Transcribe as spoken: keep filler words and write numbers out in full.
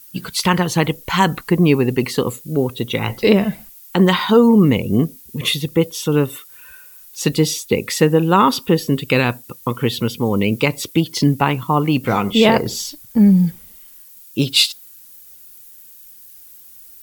you could stand outside a pub, couldn't you, with a big sort of water jet? Yeah. And the homing, which is a bit sort of sadistic. So the last person to get up on Christmas morning gets beaten by holly branches. Yeah. Mm. Each